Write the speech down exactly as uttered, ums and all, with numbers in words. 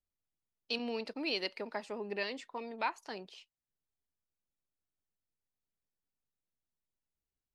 E muita comida, porque um cachorro grande come bastante.